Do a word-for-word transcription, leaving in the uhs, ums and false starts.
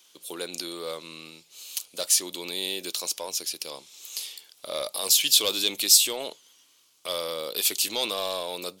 de problèmes de, euh, d'accès aux données, de transparence, et cetera. Euh, ensuite, sur la deuxième question, euh, effectivement, on a, on a